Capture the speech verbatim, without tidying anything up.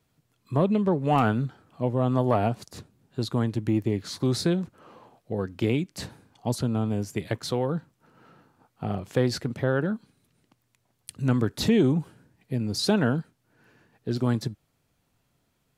Mode number one over on the left is going to be the exclusive or gate, also known as the X O R uh, phase comparator. Number two in the center is going to